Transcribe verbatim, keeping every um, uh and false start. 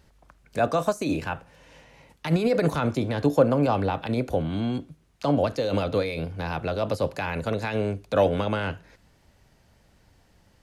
แล้วก็ข้อสี่ครับอันนี้เนี่ยเป็นความจริงนะทุกคนต้องยอมรับอันนี้ผมต้องบอกว่าเจอมากับตัวเองนะครับแล้วก็ประสบการณ์ค่อนข้างตรงมาก